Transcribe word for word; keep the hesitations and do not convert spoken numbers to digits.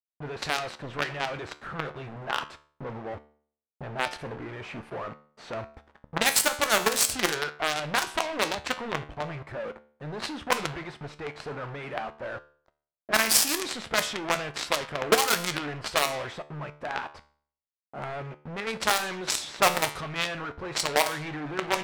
into this house, because right now it is currently not livable, and that's going to be an issue for him. So next up on our list here, uh, not following electrical and plumbing code, and this is one of the biggest mistakes that are made out there. And I see this especially when it's like a water heater install or something like that. Um, many times someone will come in, replace the water heater, they're going